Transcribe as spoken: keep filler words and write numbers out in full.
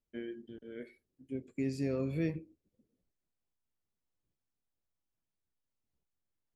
de, de, de préserver